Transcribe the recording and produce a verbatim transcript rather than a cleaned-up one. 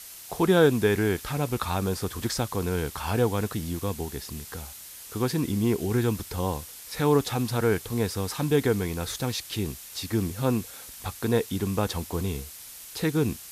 코리아연대를 탄압을 가하면서 조직사건을 가하려고 하는 그 이유가 뭐겠습니까? 그것은 이미 오래전부터 세월호 참사를 통해서 삼백여 명이나 수장시킨 지금 현 박근혜 이른바 정권이 최근